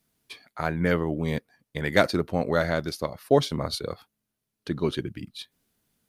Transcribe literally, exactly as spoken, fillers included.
I never went. And it got to the point where I had to start forcing myself to go to the beach.